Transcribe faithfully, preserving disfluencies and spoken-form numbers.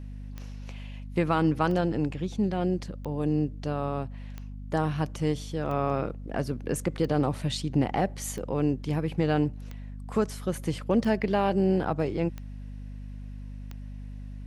Wir waren wandern in Griechenland und äh, da hatte ich, äh, also es gibt ja dann auch verschiedene Apps und die habe ich mir dann kurzfristig runtergeladen, aber irgendwie